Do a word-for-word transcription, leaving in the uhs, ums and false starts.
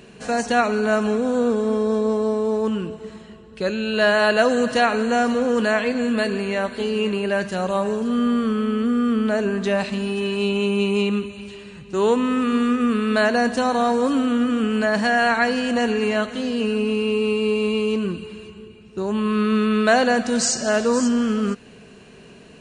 فتعلمون كلا لو تعلمون علم اليقين لترون الجحيم ثم لترونها عين اليقين ثم لتسألن